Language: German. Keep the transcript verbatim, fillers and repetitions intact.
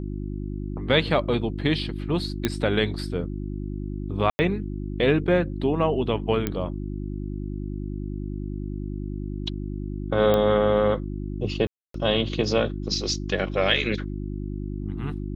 Welcher europäische Fluss ist der längste? Rhein, Elbe, Donau oder Wolga? Äh, ich hätte eigentlich gesagt, das ist der Rhein. Mhm.